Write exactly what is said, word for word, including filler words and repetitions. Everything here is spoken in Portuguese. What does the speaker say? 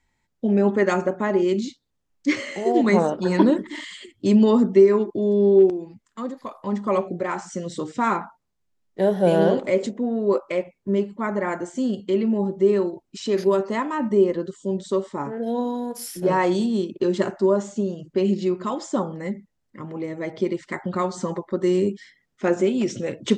comeu um pedaço da parede, uma Porra. esquina, e mordeu o. Onde, co- onde coloca o braço assim no sofá, tem um. Aham. É tipo. É meio que quadrado assim. Ele mordeu, chegou até a madeira do fundo do sofá. E Nossa. aí eu já tô assim, perdi o calção, né? A mulher vai querer ficar com calção pra poder fazer isso, né?